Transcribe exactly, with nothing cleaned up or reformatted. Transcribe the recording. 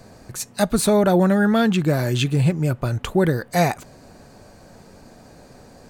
Next episode, I want to remind you guys, you can hit me up on Twitter at